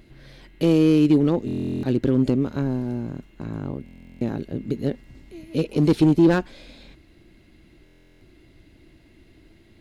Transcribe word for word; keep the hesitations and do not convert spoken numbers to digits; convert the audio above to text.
Eh, I diu, no, i li preguntem a, a, a, a, en definitiva